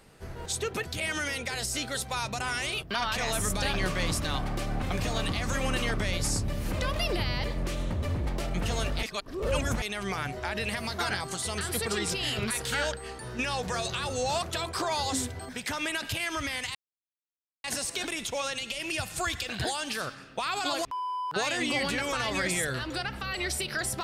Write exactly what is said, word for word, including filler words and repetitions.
Stupid cameraman got a secret spot, but I ain't. No, I'll I kill everybody stuck. in your base now. I'm killing everyone in your base. Don't be mad. I'm killing everyone. No, never mind. I didn't have my gun out for some I'm stupid reason. Teams. I killed. No, bro. I walked across, becoming a cameraman as a skibbity toilet, and he gave me a freaking plunger. Why would I? What are you doing over here? I'm gonna find your secret spot.